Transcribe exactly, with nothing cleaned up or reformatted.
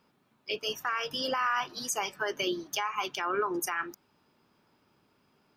你哋快啲啦!姨仔佢哋而家喺九龍站